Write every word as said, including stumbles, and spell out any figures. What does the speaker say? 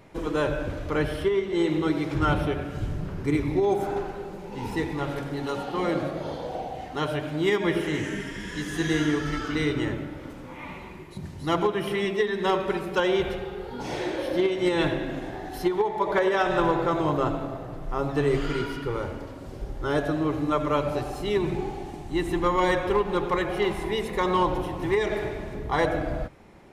Господа, прощение многих наших грехов и всех наших недостоинств, наших немощей, исцеления и укрепления. На будущей неделе нам предстоит чтение всего покаянного канона Андрея Критского. На это нужно набраться сил. Если бывает трудно прочесть весь канон в четверг, а это